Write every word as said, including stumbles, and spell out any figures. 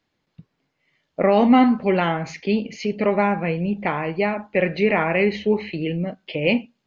Roman Polanski si trovava in Italia per girare il suo film che